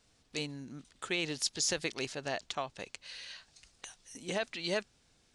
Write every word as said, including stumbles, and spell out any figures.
been created specifically for that topic. You have to you have